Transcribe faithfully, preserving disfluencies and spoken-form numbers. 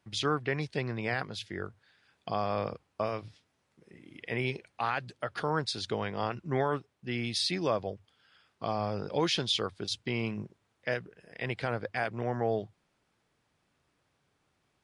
observed anything in the atmosphere uh, of any odd occurrences going on, nor the sea level, uh, ocean surface being ab- any kind of abnormal